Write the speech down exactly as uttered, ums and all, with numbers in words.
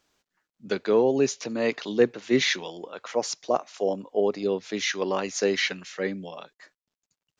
The goal is to make LibVisual a cross-platform audio visualization framework.